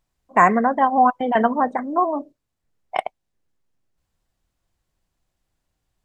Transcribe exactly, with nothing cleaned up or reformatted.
Cái mà nó ra hoa hay là nó hoa trắng đúng không?